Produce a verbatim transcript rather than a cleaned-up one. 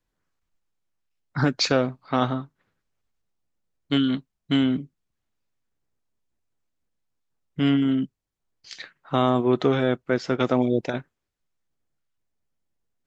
अच्छा। हाँ हाँ। हम्म हम्म हम्म। हाँ वो तो है, पैसा खत्म हो जाता है।